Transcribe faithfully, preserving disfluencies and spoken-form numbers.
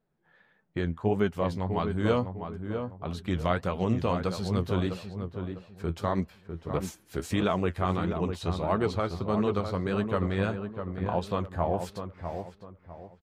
In Covid war es nochmal höher, noch mal höher, also es geht weiter runter und das ist natürlich für Trump oder für viele Amerikaner ein Grund zur Sorge. Das heißt aber nur, dass Amerika mehr im Ausland kauft,